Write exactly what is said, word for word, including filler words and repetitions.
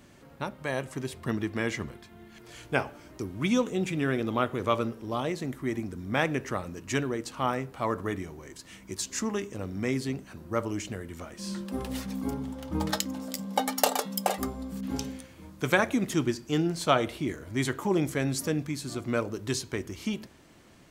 Not bad for this primitive measurement. Now, the real engineering in the microwave oven lies in creating the magnetron that generates high-powered radio waves. It's truly an amazing and revolutionary device. The vacuum tube is inside here. These are cooling fins, thin pieces of metal that dissipate the heat.